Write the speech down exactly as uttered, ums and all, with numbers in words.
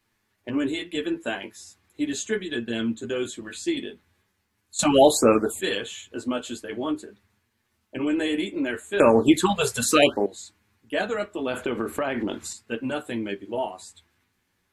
And when he had given thanks, he distributed them to those who were seated. So also the fish, as much as they wanted. And when they had eaten their fill, he told his disciples, "Gather up the leftover fragments, that nothing may be lost."